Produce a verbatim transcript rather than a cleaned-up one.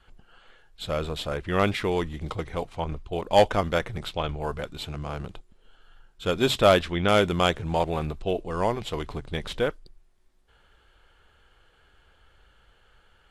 So as I say, if you're unsure, you can click Help Find the port. I'll come back and explain more about this in a moment. So at this stage we know the make and model and the port we're on, so we click Next Step.